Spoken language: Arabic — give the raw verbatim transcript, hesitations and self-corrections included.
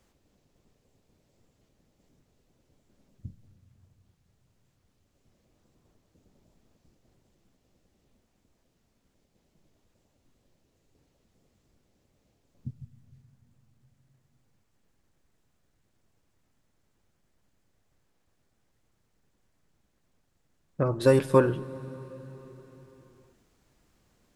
طب زي الفل.